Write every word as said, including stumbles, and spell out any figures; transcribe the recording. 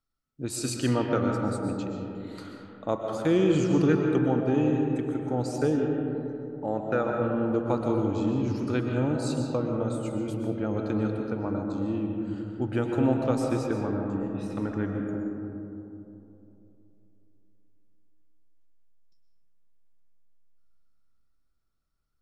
Et c'est ce qui m'intéresse dans ce métier. Après, je voudrais te demander quelques conseils en termes de pathologie. Je voudrais bien, si tu as une astuce pour bien retenir toutes les maladies, ou bien comment classer ces maladies, ça m'aiderait beaucoup.